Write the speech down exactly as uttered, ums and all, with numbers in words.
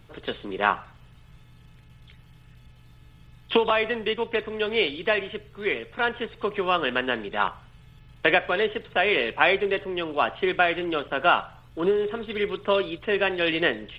붙였습니다. 조 바이든 미국 대통령이 이달 이십구일 프란치스코 교황을 만납니다. 백악관은 십사일 바이든 대통령과 질 바이든 여사가 오는 삼십일부터 이틀간 열리는